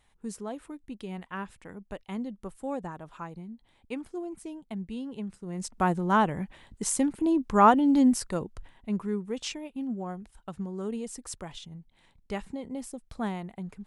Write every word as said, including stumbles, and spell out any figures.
whose lifework began after but ended before that of Haydn, influencing and being influenced by the latter, the symphony broadened in scope and grew richer in warmth of melodious expression, definiteness of plan, and